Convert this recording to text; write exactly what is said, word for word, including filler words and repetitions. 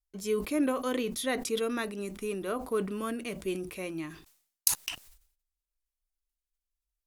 jiw kendo orit ratiro mag nyithindo kod mon e piny Kenya.